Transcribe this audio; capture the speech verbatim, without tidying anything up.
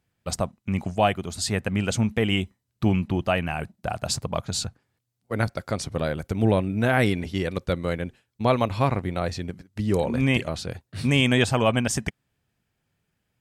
niin kuin vaikutusta siihen, että miltä sun peli tuntuu tai näyttää tässä tapauksessa. Voi näyttää kanssapelaajille, että mulla on näin hieno tämmöinen maailman harvinaisin violetti ase. Niin, niin, no jos haluaa mennä sitten